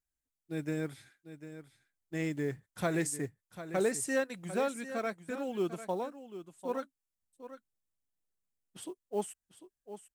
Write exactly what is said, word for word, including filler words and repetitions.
nedir nedir neydi kalesi. Kalesi yani güzel bir karakteri oluyordu falan. Sonra sonra Os, Os, Os,